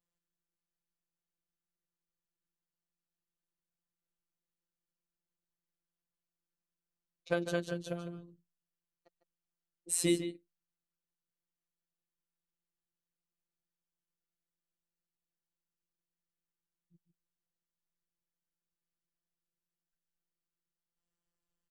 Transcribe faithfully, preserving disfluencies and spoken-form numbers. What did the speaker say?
Chan, chan, chan, chan. Sí,